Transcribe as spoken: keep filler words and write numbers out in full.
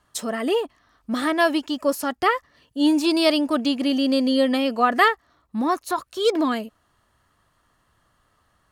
छोराले मानविकीको सट्टा इन्जिनियरिङको डिग्री लिने निर्णय गर्दा म चकित भएँ।